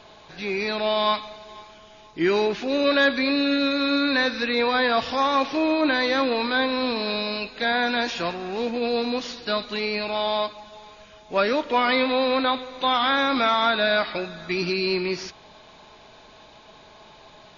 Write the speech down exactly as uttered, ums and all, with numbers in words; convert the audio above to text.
تأجيرا يوفون بالنذر ويخافون يوما كان شره مستطيرا ويطعمون الطعام على حبه مسكينا